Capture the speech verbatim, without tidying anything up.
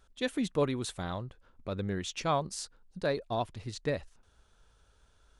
Jeffrey's body was found, by the merest chance, the day after his death.